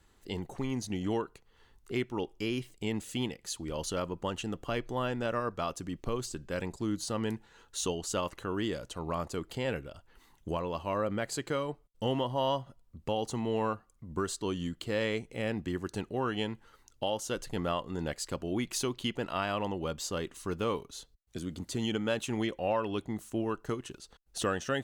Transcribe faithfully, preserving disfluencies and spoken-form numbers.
in Queens, New York, April eighth in Phoenix. We also have a bunch in the pipeline that are about to be posted. That includes some in Seoul, South Korea, Toronto, Canada, Guadalajara, Mexico, Omaha, Baltimore, Bristol, U K, and Beaverton, Oregon, all set to come out in the next couple weeks, so keep an eye out on the website for those. As we continue to mention, we are looking for coaches. Starting strength